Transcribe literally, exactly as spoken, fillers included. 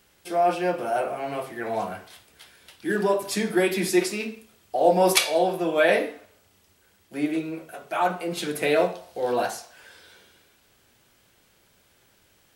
Raja, but I don't, I don't know if you're gonna wanna. You're gonna blow up the two grade two sixty almost all of the way, leaving about an inch of a tail or less.